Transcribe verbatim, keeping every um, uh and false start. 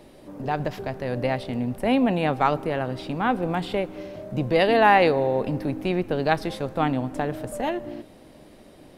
לאו דווקא אתה יודע שהם נמצאים, אני עברתי על הרשימה, ומה שדיבר אליי או אינטואיטיבית הרגשתי שאותו אני רוצה לפסל.